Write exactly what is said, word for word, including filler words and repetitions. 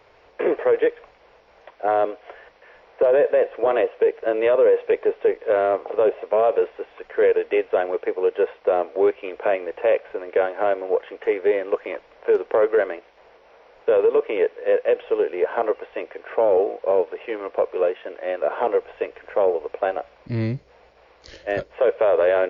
project. Um, so that, that's one aspect, and the other aspect is to, uh, for those survivors, just to create a dead zone where people are just um, working and paying the tax and then going home and watching T V and looking at further programming. So they're looking at, at absolutely one hundred percent control of the human population and one hundred percent control of the planet. Mm. And so far they own